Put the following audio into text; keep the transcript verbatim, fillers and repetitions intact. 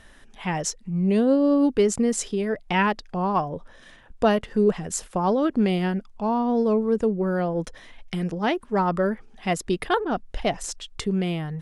has no business here at all, but who has followed man all over the world and, like Robber, has become a pest to man.